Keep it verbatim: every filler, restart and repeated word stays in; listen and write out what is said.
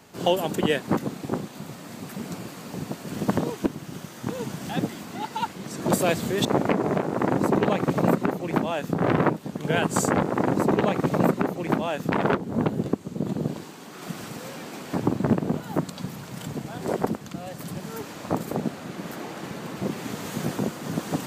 Hold on for you. It's a good sized fish. It's good like forty-five. Congrats. It's good like forty-five.